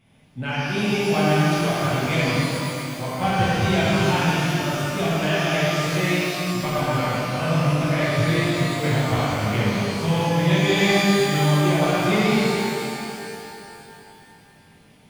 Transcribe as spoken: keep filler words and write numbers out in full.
na ili wananchi wa Kagera wapate pia mahali tunasikia wanaweka X-ray mpaka wanataka X-ray kwa hapa Kagera. So vile vile tunamwambia waziri